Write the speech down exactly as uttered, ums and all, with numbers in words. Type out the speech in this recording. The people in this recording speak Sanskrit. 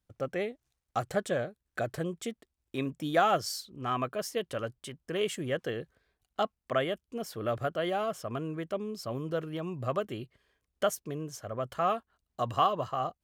वर्तते अथ च कथञ्चित् इम्तियाज़् नामकस्य चलच्चित्रेषु यत् अप्रयत्नसुलभतया समन्वितं सौन्दर्यं भवति तस्मिन् सर्वथा अभावः